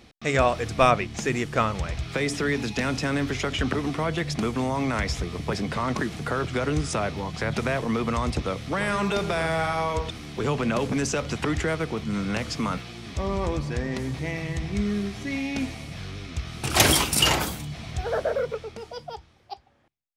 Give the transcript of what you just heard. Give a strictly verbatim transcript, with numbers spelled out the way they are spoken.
Hey y'all, it's Bobby, City of Conway. Phase three of this downtown infrastructure improvement project is moving along nicely, replacing concrete for curbs, gutters, and sidewalks. After that, we're moving on to the roundabout. We're hoping to open this up to through traffic within the next month. Oh, say, can you see?